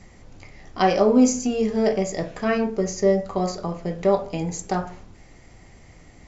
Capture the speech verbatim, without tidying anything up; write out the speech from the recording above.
I always see her as a kind person cause of her dog and stuff